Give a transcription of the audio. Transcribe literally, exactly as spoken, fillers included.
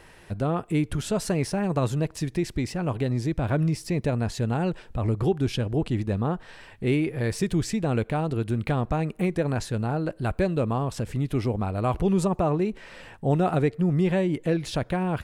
Dans, et tout ça s'insère dans une activité spéciale organisée par Amnesty International, par le groupe de Sherbrooke évidemment, et euh, c'est aussi dans le cadre d'une campagne internationale, la peine de mort, ça finit toujours mal. Alors pour nous en parler, on a avec nous Mireille El-Chakar,